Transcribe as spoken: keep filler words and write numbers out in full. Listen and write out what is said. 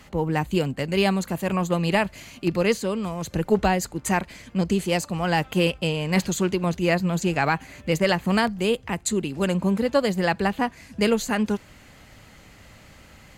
población. Tendríamos que hacérnoslo mirar y por eso nos preocupa escuchar noticias como la que en estos últimos días nos llegaba desde la zona de Achuri. Bueno, en concreto desde la Plaza de los Santos